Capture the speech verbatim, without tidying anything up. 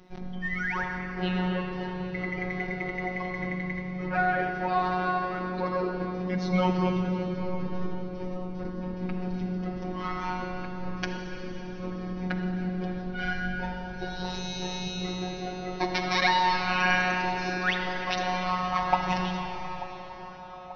It's no problem.